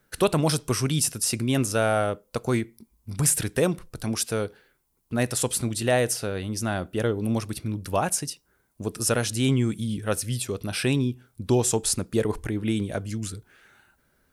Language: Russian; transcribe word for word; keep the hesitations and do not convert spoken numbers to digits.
Кто-то может пожурить этот сегмент за такой быстрый темп, потому что на это, собственно, уделяется, я не знаю, первые, ну, может быть, минут двадцать, вот зарождению и развитию отношений до, собственно, первых проявлений абьюза.